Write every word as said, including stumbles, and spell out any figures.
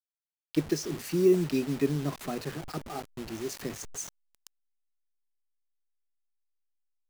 gibt es in vielen Gegenden noch weitere Abarten dieses Festes.